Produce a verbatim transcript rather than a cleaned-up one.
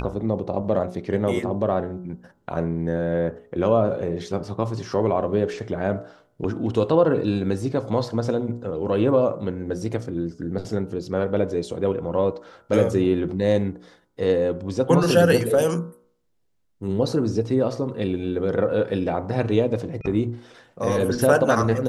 ثقافتنا بتعبر عن فكرنا اكيد. وبتعبر عن عن آه، اللي هو آه، ثقافة الشعوب العربية بشكل عام. و- وتعتبر المزيكا في مصر مثلا آه، قريبة من المزيكا في ال- مثلا في اسمها بلد زي السعودية والإمارات، بلد اه، زي لبنان. آه، بالذات كله مصر بالذات، شرقي لأن فاهم. مصر بالذات هي أصلا اللي, اللي عندها الريادة في الحتة دي. اه، آه، في بسبب الفن طبعا إن عامة. احنا